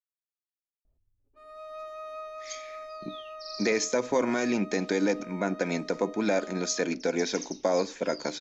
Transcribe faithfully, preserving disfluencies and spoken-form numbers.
De esta forma, el intento de levantamiento popular en los territorios ocupados fracasó.